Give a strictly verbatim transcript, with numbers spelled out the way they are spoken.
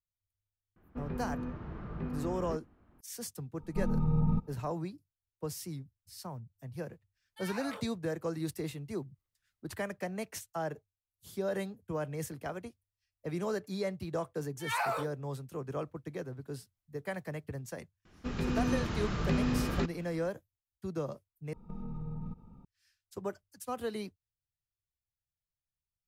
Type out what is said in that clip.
Now that, this overall system put together, is how we perceive sound and hear it. There's a little tube there called the eustachian tube, which kind of connects our hearing to our nasal cavity. And we know that E N T doctors exist, like ear, nose, and throat. They're all put together because they're kind of connected inside. So that little tube connects from the inner ear to the nasal. So, but it's not really